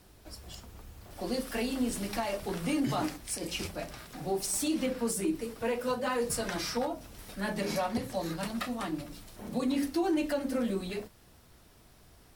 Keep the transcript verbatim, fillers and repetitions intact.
Коли в країні зникає один банк, це ЧП, бо всі депозити перекладаються на що? На Державний фонд гарантування. Бо ніхто не контролює